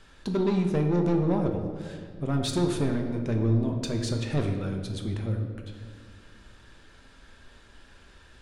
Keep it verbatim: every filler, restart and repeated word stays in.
to believe they will be reliable, but I'm still fearing that they will not take such heavy loads as we'd hoped.